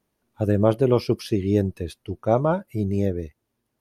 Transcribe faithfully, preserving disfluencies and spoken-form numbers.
Además de los subsiguientes "Tu cama" y "Nieve".